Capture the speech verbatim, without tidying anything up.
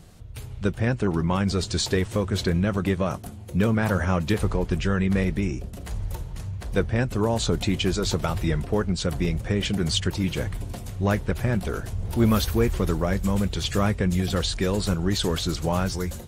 The Panther reminds us to stay focused and never give up, no matter how difficult the journey may be. The Panther also teaches us about the importance of being patient and strategic. Like the Panther, we must wait for the right moment to strike and use our skills and resources wisely,